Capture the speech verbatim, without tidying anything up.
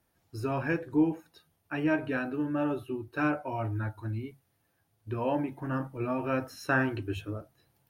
زاهد گفت اگر گندم مرا زودتر آرد نکنی دعا میکنم الاغت سنگ بشود.